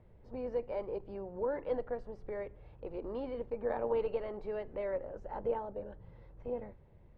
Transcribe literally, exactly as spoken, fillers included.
music, and if you weren't in the Christmas spirit, if you needed to figure out a way to get into it, there it is at the Alabama Theater.